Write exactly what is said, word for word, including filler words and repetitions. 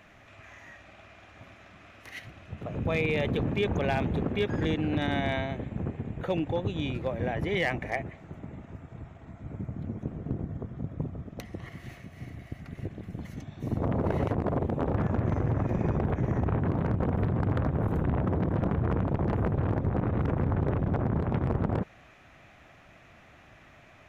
phải quay trực tiếp và làm trực tiếp lên, không có cái gì gọi là dễ dàng cả.